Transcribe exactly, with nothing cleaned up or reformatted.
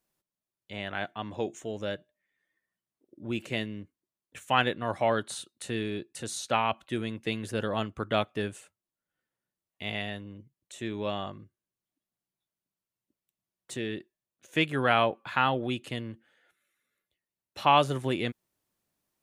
and I, I'm hopeful that we can find it in our hearts to to stop doing things that are unproductive and to um to figure out how we can positively impact